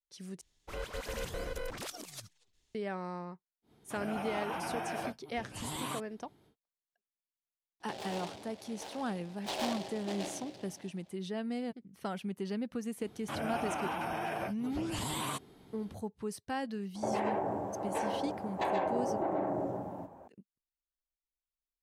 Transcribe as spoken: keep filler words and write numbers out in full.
qui vous... C'est un, c'est un idéal scientifique et artistique en même temps ? Ah, alors ta question elle est vachement intéressante parce que je m'étais jamais, enfin je m'étais jamais posé cette question-là parce que nous on propose pas de vision spécifique, on propose